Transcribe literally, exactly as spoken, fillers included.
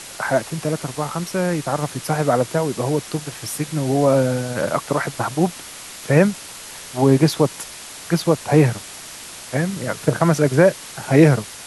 حلقتين تلاتة أربعة خمسة يتعرف يتصاحب على بتاعه ويبقى هو التوب في السجن، وهو أكتر واحد محبوب، فاهم؟ وجس وات، جس وات هيهرب، فاهم؟ يعني في الخمس أجزاء هيهرب.